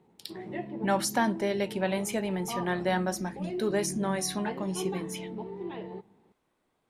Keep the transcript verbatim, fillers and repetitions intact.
No obstante, la equivalencia dimensional de ambas magnitudes no es una coincidencia.